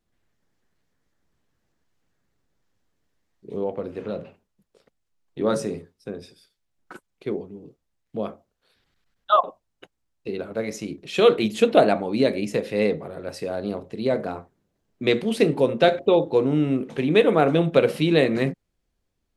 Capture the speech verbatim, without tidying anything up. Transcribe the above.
Y vos perdiste plata. Igual sí, sí, sí, sí. Qué boludo. Bueno. No. Sí, la verdad que sí. Yo, y yo toda la movida que hice Fede para la ciudadanía austríaca, me puse en contacto con un. Primero me armé un perfil en